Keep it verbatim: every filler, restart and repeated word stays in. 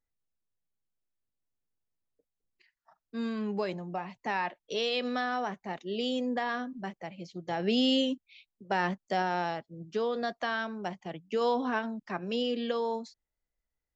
Mm, bueno, va a estar Emma, va a estar Linda, va a estar Jesús David, va a estar Jonathan, va a estar Johan, Camilo,